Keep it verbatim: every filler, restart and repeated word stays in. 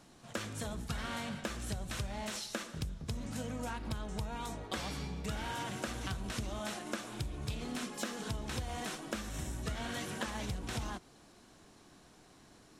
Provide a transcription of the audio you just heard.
So fine, so fresh. Who could rock my world? Oh God, I'm caught into her web. Felt like I